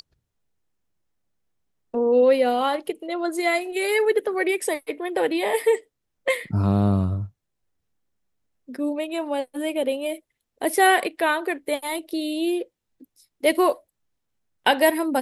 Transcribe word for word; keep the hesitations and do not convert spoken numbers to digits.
ओ यार कितने मजे आएंगे, मुझे तो बड़ी एक्साइटमेंट हो रही है। हाँ। घूमेंगे, मजे करेंगे। अच्छा, एक काम करते हैं कि देखो, अगर हम